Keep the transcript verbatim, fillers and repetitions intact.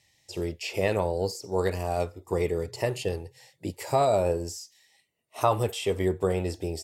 sensory channels, we're going to have greater attention because how much of your brain is being